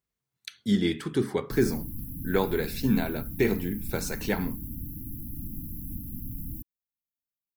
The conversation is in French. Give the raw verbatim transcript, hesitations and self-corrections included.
Il est toutefois présent lors de la finale perdue face à Clermont.